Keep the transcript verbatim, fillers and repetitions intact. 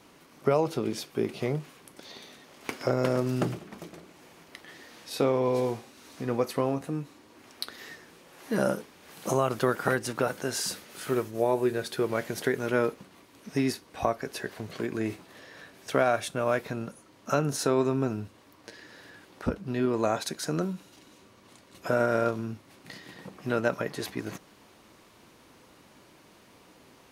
relatively speaking. Um, so, you know, what's wrong with them? Yeah, a lot of door cards have got this sort of wobbliness to them. I can straighten that out. These pockets are completely thrashed. Now I can unsew them and put new elastics in them. Um, you know, that might just be the